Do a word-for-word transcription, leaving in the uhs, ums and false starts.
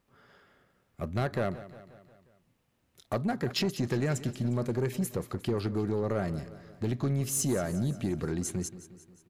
Однако, однако, к чести итальянских кинематографистов, как я уже говорил ранее, далеко не все они перебрались на